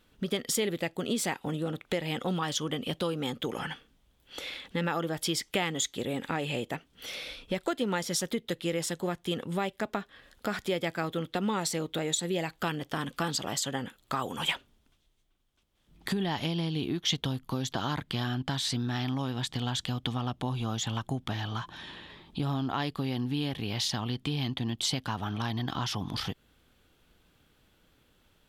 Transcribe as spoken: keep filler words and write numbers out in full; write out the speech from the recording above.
Miten selvitä, kun isä on juonut perheen omaisuuden ja toimeentulon? Nämä olivat siis käännöskirjojen aiheita. Ja kotimaisessa tyttökirjassa kuvattiin vaikkapa kahtia jakautunutta maaseutua, jossa vielä kannetaan kansalaissodan kaunoja. Kylä eleli yksitoikkoista arkeaan Tassinmäen loivasti laskeutuvalla pohjoisella kupeella, johon aikojen vieriessä oli tihentynyt sekavanlainen asumus.